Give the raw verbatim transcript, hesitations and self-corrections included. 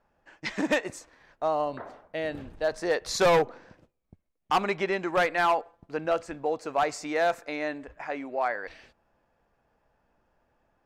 it's, um, and that's it. So I'm going to get into right now the nuts and bolts of I C F and how you wire it.